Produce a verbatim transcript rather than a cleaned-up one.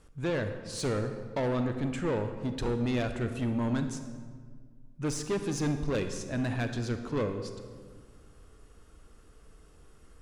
"There, sir, all under control," he told me after a few moments. "The skiff is in place and the hatches are closed."